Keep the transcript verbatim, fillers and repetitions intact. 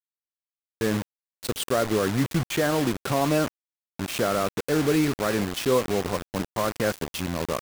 And subscribe to our YouTube channel, leave a comment, and shout out to everybody. Write into the show at world of hard twenty podcast at gmail dot com.